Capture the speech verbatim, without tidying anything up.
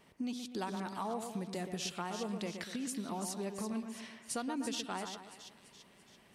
nicht lange auf mit der Beschreibung der Krisenauswirkungen, sondern beschreibt,